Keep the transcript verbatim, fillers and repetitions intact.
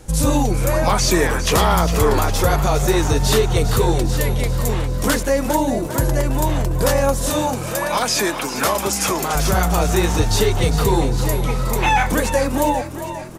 Two, my shit a drive-through. My trap house is a chicken coop. Bricks they move, bells too. My shit do numbers too. My trap house is a chicken coop. Bricks they move.